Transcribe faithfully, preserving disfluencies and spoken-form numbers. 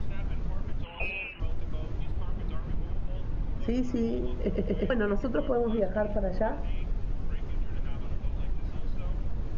Sí, sí. Bueno, nosotros podemos viajar para allá.